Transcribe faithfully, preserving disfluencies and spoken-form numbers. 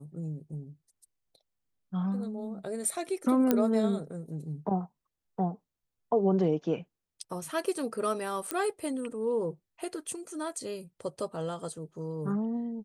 음, 음. 아, 근데 뭐, 아, 근데 사기 좀 그러면은, 그러면, 음, 음, 음. 어, 어, 어, 먼저 얘기해. 어, 사기 좀 그러면 프라이팬으로 해도 충분하지. 버터 아, 발라가지고.